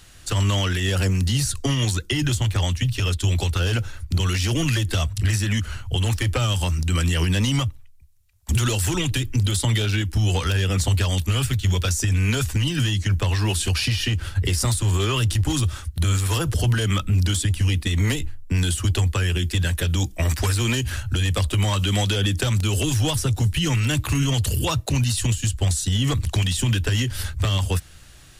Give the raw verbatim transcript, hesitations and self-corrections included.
Concernant les R M dix, onze et deux cent quarante-huit qui resteront quant à elles dans le giron de l'État. Les élus ont donc fait part de manière unanime de leur volonté de s'engager pour la R N cent quarante-neuf qui voit passer neuf mille véhicules par jour sur Chiché et Saint-Sauveur et qui pose de vrais problèmes de sécurité. Mais ne souhaitant pas hériter d'un cadeau empoisonné, le département a demandé à l'État de revoir sa copie en incluant trois conditions suspensives, conditions détaillées par